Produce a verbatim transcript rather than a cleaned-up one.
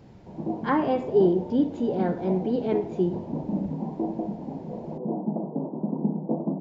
I S A, D T L and B M T.